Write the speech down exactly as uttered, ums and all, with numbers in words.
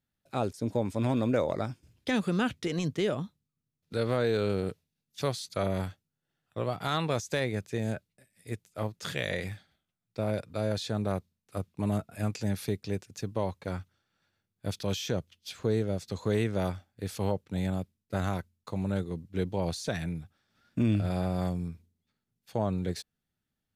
allt som kom från honom då, eller? Kanske Martin, inte jag. Det var ju första, det var andra steget i ett av tre där, där jag kände att, att man äntligen fick lite tillbaka efter att ha köpt skiva efter skiva i förhoppningen att den här kommer nog att bli bra sen. Mm. Um, från liksom